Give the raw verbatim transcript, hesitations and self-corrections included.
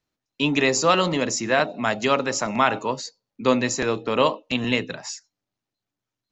Ingresó a la Universidad Mayor de San Marcos, donde se doctoró en Letras.